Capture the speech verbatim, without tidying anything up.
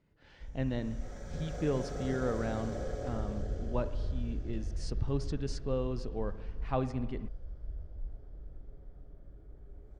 And then he feels fear around um, what he is supposed to disclose or how he's going to get